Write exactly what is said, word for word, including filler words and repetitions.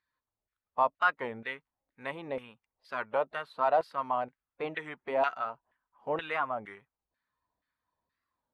ਪਾਪਾ ਕਹਿੰਦੇ, ਨਹੀਂ ਨਹੀਂ, ਸਾਡਾ ਤਾਂ ਸਾਰਾ ਸਾਮਾਨ ਪਿੰਡ ਹੀ ਪਿਆ ਆ, ਹੁਣ ਲਿਆਵਾਂਗੇ।